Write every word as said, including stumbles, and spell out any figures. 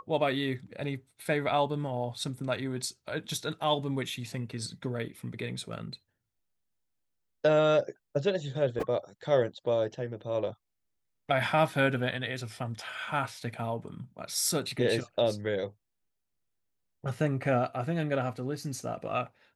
What about you? Any favorite album or something that you would uh, just an album which you think is great from beginning to end? Uh, I don't know if you've heard of it, but Currents by Tame Impala. I have heard of it, and it is a fantastic album. That's such a It good is choice. unreal. I think uh, I think I'm gonna have to listen to that, but I,